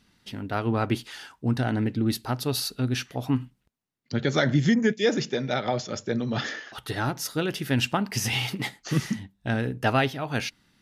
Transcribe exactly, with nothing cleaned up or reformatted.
Und darüber habe ich unter anderem mit Luis Pazos äh, gesprochen. Soll ich ja sagen, wie windet der sich denn da raus aus der Nummer? Ach, der hat es relativ entspannt gesehen. äh, da war ich auch erstaunt.